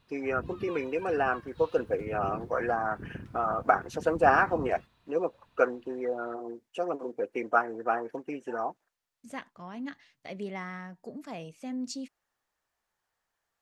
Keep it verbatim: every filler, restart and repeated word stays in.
Thì uh, công ty mình nếu mà làm thì có cần phải uh, gọi là uh, bảng so sánh giá không nhỉ? Nếu mà cần thì uh, chắc là mình phải tìm vài vài công ty gì đó. Dạ có anh ạ, tại vì là cũng phải xem chi